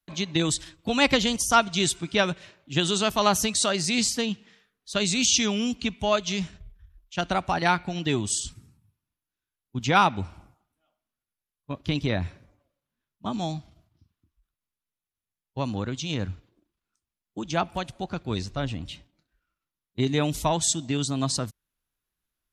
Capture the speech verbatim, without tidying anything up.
de Deus. Como é que a gente sabe disso? Porque Jesus vai falar assim que só existem, só existe um que pode te atrapalhar com Deus. O diabo? Quem que é? Mamon. O amor é o dinheiro. O diabo pode pouca coisa, tá, gente? Ele é um falso Deus na nossa vida.